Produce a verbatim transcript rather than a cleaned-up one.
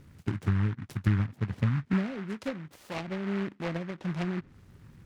to, to do that sort of thing? No, you could slot in whatever component